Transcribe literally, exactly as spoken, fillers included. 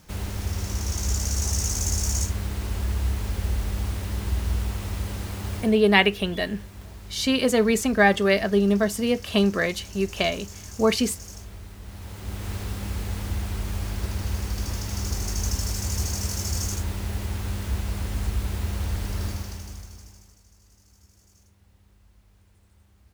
In the United Kingdom. She is a recent graduate of the University of Cambridge, U K, where she